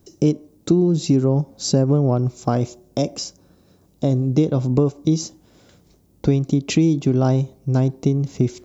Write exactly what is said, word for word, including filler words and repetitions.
eight two Zero seven one five X and Date of birth IS twenty three July nineteen fifty